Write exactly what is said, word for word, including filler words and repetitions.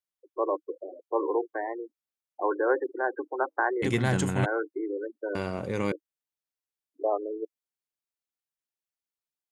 طلب أبطال أوروبا يعني، أو الدوريات دي كلّها هتشوف منافسة عالية جدًا كلّها هتشوف من منافسة. أنت إيه رأيك؟ إيه رأيك؟ لا